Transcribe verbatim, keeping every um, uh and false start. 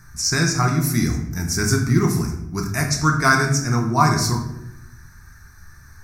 says how you feel, and says it beautifully, with expert guidance and a wide assortment.